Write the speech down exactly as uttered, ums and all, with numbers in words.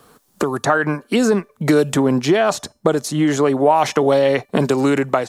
The retardant isn't good to ingest, but it's usually washed away and diluted by